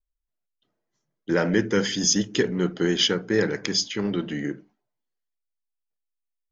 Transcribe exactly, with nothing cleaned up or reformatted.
La métaphysique ne peut échapper à la question de Dieu.